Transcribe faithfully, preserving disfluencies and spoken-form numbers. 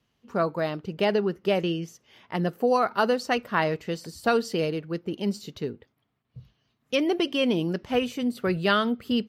program together with Geddes and the four other psychiatrists associated with the institute. In the beginning, the patients were young people